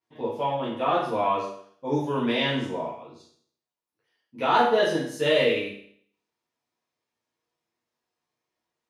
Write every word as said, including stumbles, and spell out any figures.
of following God's laws over man's laws. God doesn't say,